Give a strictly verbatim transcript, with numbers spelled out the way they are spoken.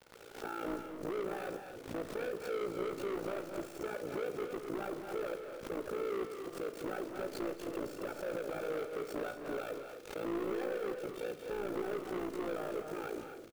We have the Pharisees, which is of the step good with its right foot, includes its right foot so that you can step over better with its left leg. And remember, it's a transfer of motion to it all the time.